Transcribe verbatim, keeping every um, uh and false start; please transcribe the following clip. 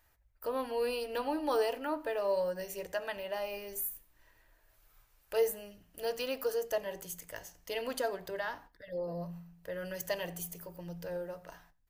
como muy, no muy moderno, pero de cierta manera es, pues no tiene cosas tan artísticas. Tiene mucha cultura, pero, pero no es tan artístico como toda Europa.